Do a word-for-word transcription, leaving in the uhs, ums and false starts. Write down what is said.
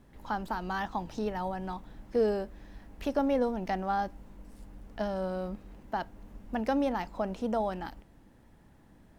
ความสามารถของพี่แล้ววันเนาะคือพี่ก็ไม่รู้เหมือนกันว่าเออแบบมันก็มีหลายคนที่โดนอะ